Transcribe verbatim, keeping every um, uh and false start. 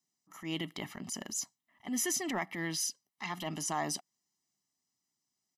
creative differences. And assistant directors, I have to emphasize,